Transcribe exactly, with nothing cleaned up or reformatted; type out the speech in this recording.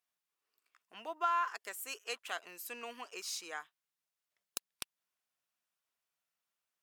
Mbobaa akɛse atwa nsu no ho ahyia.